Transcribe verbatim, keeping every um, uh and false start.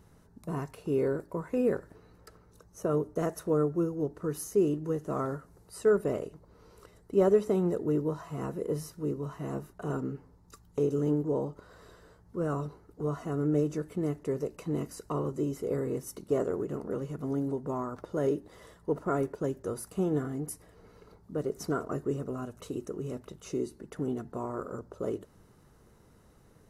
back here or here. So that's where we will proceed with our survey. The other thing that we will have is we will have um, a lingual, well, we'll have a major connector that connects all of these areas together. We don't really have a lingual bar or plate. We'll probably plate those canines, but it's not like we have a lot of teeth that we have to choose between a bar or a plate.